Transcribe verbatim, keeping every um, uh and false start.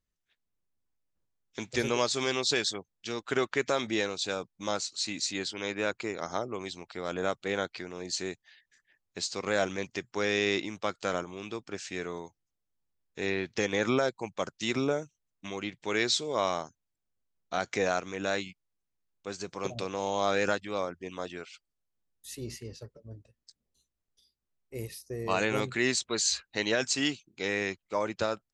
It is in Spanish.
Eso Entiendo más o menos eso. Yo creo que también, o sea, más si, si es una idea que, ajá, lo mismo, que vale la pena, que uno dice, esto realmente puede impactar al mundo, prefiero eh, tenerla, compartirla, morir por eso, a, a quedármela y pues de pronto claro, no haber ayudado al bien mayor. sí, sí, exactamente. Este, Vale, no, bueno, Chris, pues genial, sí, que ahorita